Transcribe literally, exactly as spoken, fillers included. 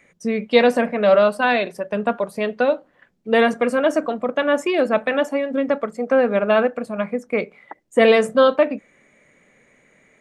Si quiero ser generosa, el setenta por ciento de las personas se comportan así, o sea, apenas hay un treinta por ciento de verdad de personajes que se les nota que